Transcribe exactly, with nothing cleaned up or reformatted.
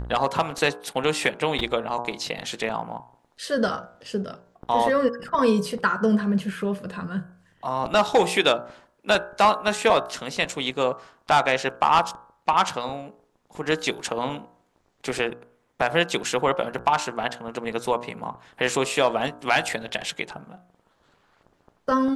然后他们再从中选中一个，然后给钱，是这样吗？是的，是的，就是哦用你的创意去打动他们，去说服他们。哦，那后续的那当那需要呈现出一个大概是八八成或者九成，就是百分之九十或者百分之八十完成的这么一个作品吗？还是说需要完完全的展示给他们？当